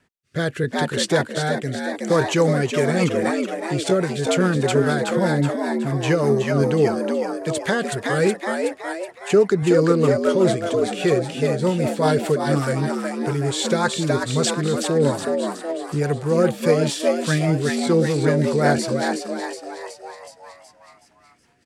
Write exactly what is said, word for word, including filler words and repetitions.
Patrick took a step back and thought Joe might get angry. He started to turn to go back home when Joe opened the door. It's Patrick, right? Joe could be a little imposing to a kid. He was only five foot nine, but he was stocky with muscular forearms. He had a broad face framed with silver-rimmed glasses.